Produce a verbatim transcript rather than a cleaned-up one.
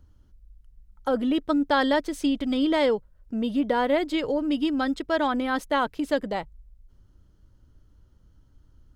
अगली पंगताला च सीट नेईं लैओ। मिगी डर ऐ जे ओह् मिगी मंच पर औने आस्तै आखी सकदा ऐ।